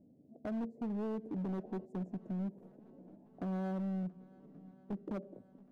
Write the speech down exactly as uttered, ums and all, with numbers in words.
En misschien weet, ik ben ook hoogsensitief. Um, ik heb